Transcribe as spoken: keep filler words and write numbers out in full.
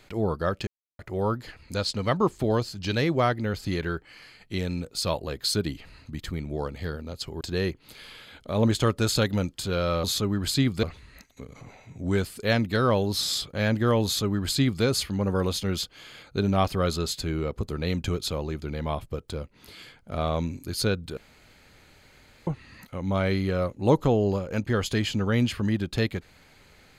org, artape dot org. That's November fourth, Janae Wagner Theater in Salt Lake City, between War and Heron. That's what we're today. Uh, let me start this segment. Uh, so we received the, uh, with Ann Garrels. Ann Garrels, so we received this from one of our listeners. They didn't authorize us to uh, put their name to it, so I'll leave their name off. But uh, um, they said, uh, my uh, local uh, N P R station arranged for me to take a